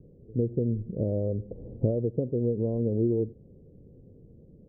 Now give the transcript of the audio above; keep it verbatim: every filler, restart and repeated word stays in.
mission. Um, however, something went wrong, and we will